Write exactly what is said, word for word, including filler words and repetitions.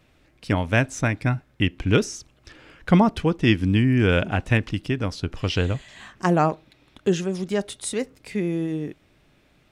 qui ont vingt-cinq ans et plus. Comment toi, tu es venu euh, à t'impliquer dans ce projet-là? Alors, je vais vous dire tout de suite que